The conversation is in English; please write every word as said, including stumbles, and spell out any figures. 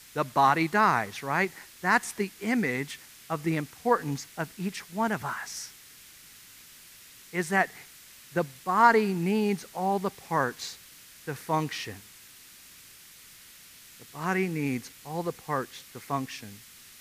the body dies, right? That's the image of the importance of each one of us, is that the body needs all the parts to function. The body needs all the parts to function.